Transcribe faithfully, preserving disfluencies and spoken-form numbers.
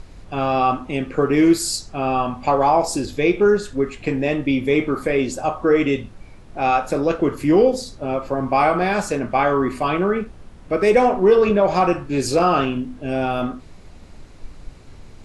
um, and produce um, pyrolysis vapors, which can then be vapor phased, upgraded uh, to liquid fuels uh, from biomass in a biorefinery. But they don't really know how to design um,